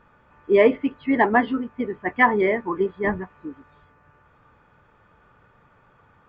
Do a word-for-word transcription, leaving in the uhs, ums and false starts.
et a effectué la majorité de sa carrière au Legia Varsovie.